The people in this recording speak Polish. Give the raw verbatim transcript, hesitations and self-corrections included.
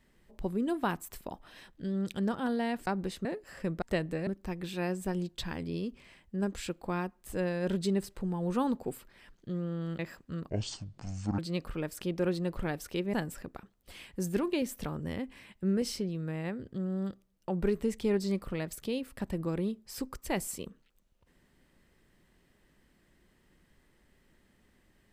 powinowactwo. No ale abyśmy chyba wtedy także zaliczali na przykład rodziny współmałżonków osób w rodzinie królewskiej do rodziny królewskiej, więc sens chyba. Z drugiej strony myślimy o brytyjskiej rodzinie królewskiej w kategorii sukcesji.